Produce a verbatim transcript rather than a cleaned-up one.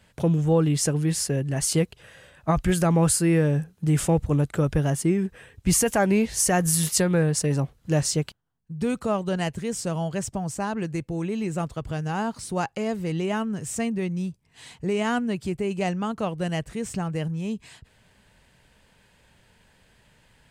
promouvoir les services euh, de la S I E C, en plus d'amasser euh, des fonds pour notre coopérative. Puis cette année, c'est la dix-huitième euh, saison de la S I E C. Deux coordonnatrices seront responsables d'épauler les entrepreneurs, soit Ève et Léane Saint-Denis. Léane, qui était également coordonnatrice l'an dernier,